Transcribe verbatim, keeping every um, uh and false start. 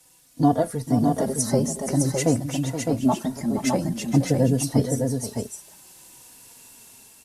Not everything not that is faced can be changed. Nothing can be changed until it is faced.